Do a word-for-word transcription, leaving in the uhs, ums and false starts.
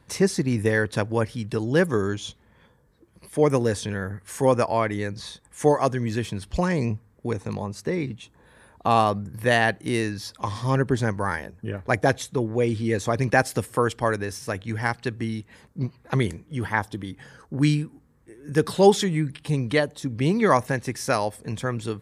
authenticity there to what he delivers for the listener, for the audience, for other musicians playing with him on stage, uh, that is one hundred percent Brian. Yeah. Like, that's the way he is. So I think that's the first part of this. It's like, you have to be, I mean, you have to be. We, the closer you can get to being your authentic self in terms of